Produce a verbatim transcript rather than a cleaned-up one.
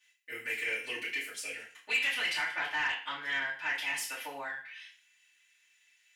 it would make a little bit difference later. We've definitely talked about that on the podcast before.